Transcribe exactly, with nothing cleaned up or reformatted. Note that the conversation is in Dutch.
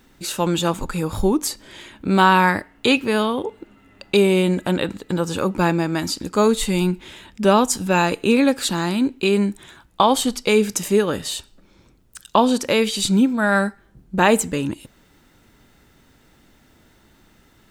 is van mezelf ook heel goed. Maar ik wil in, en, en dat is ook bij mijn mensen in de coaching, dat wij eerlijk zijn in als het even te veel is. Als het eventjes niet meer bij te benen is.